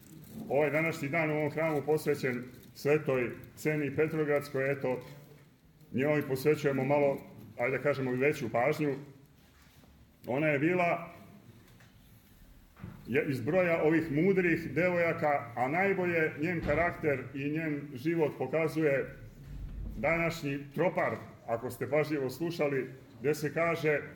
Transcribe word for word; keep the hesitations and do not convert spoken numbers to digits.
Ovaj današnji dan u ovom hramu posvećen Svetoj Kseniji Petrogradskoj, eto, njoj posvećujemo malo, ajde da kažemo, i veću pažnju. Ona je bila iz broja ovih mudrih devojaka, a najbolje njen karakter i njen život pokazuje današnji tropar, ako ste pažljivo slušali, gdje se kaže